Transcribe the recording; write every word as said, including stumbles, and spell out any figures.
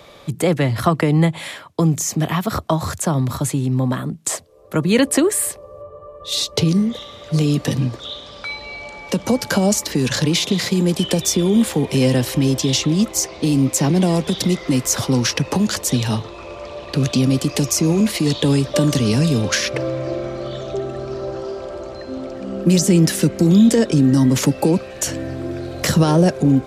in die Eben kann gönnen und man einfach achtsam kann sein im Moment. Probiert es aus. Still leben. Der Podcast für christliche Meditation von E R F Medien Schweiz in Zusammenarbeit mit netzkloster punkt c h. Durch die Meditation führt euch Andrea Jost. Wir sind verbunden im Namen von Gott, Quelle und